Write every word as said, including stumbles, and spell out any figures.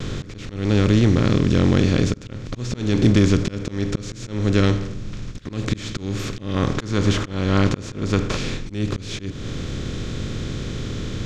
Mert nagyon rímel ugye a mai helyzetre. Hoztam egy ilyen idézetet, amit azt hiszem, hogy a Nagy Kristóf a közéletiskolája által szervezett Nékos